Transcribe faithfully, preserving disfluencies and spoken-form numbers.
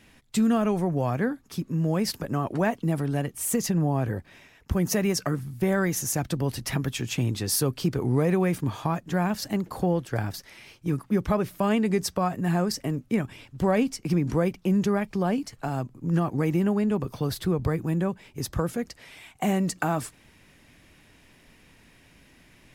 Do not overwater. Keep moist but not wet. Never let it sit in water. Poinsettias are very susceptible to temperature changes, so keep it right away from hot drafts and cold drafts. You, you'll probably find a good spot in the house, and, you know, bright, it can be bright indirect light, uh, not right in a window, but close to a bright window is perfect. And uh,